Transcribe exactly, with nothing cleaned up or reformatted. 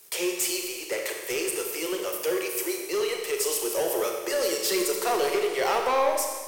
K T V that conveys the feeling of thirty-three million pixels with over a billion shades of color hitting your eyeballs?